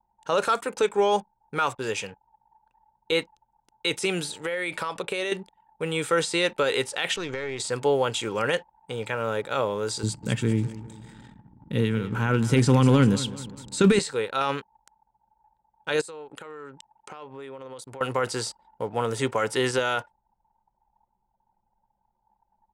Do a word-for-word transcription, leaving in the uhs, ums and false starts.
Helicopter click roll, mouth position. It it seems very complicated when you first see it, but it's actually very simple once you learn it, and you're kind of like, oh, this is actually, how did it take so long to learn this? So basically, um, I guess I'll cover probably one of the most important parts is, or one of the two parts is, uh,